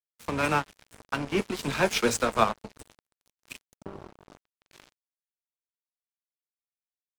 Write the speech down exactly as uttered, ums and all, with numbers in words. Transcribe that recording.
von deiner angeblichen Halbschwester warten.